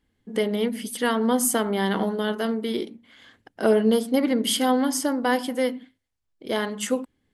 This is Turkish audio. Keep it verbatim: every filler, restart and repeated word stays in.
deneyim fikri almazsam, yani onlardan bir örnek, ne bileyim, bir şey almazsam belki de yani çok